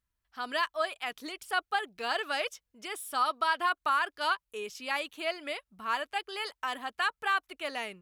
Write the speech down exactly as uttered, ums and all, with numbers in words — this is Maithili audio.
हमरा ओहि एथलीटसभ पर गर्व अछि जे सभ बाधा पार कऽ एशियाइ खेलमे भारतक लेल अर्हता प्राप्त कयलनि।